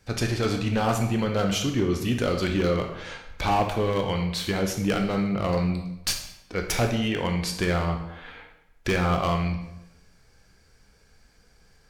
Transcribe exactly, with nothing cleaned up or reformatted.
Tatsächlich also die Nasen, die man da im Studio sieht, also hier Pape und wie heißen die anderen, ähm, der Taddy und der, der, ähm,